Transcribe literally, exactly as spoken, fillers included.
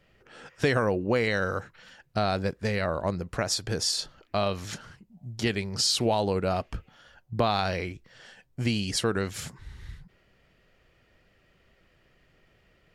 They are aware uh, that they are on the precipice of getting swallowed up by the sort of